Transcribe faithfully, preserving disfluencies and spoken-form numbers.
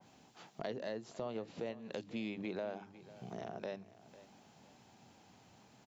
as as long your friend agree with it lah ya then